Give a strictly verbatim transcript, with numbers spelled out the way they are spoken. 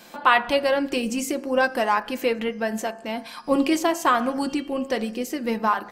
पाठ्यक्रम तेजी से पूरा करा के फेवरेट बन सकते हैं, उनके साथ सहानुभूतिपूर्ण तरीके से व्यवहार